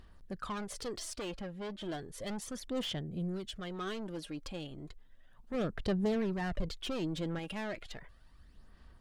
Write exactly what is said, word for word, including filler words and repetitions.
The constant state of vigilance and suspicion in which my mind was retained worked a very rapid change in my character.